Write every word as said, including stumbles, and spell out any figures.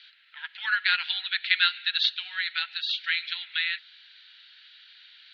A reporter got a hold of it, came out and did a story about this strange old man.